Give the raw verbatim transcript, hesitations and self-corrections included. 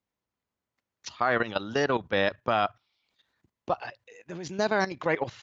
tiring a little bit, but but there was never any great